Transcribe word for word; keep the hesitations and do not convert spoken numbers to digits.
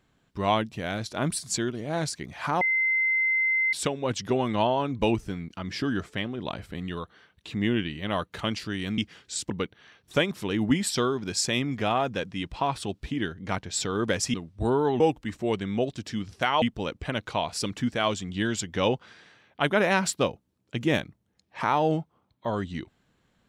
broadcast. I'm sincerely asking, how so much going on, both in, I'm sure, your family life and your community and our country, and the but thankfully we serve the same God that the Apostle Peter got to serve as he the world spoke before the multitude of thousand people at Pentecost some two thousand years ago. I've got to ask though, again, how are you?